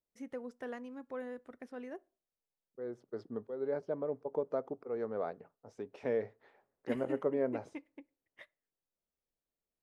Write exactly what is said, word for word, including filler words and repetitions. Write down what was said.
si te gusta el anime por, por casualidad. Pues, pues me podrías llamar un poco otaku, pero yo me baño. Así que, ¿qué me recomiendas?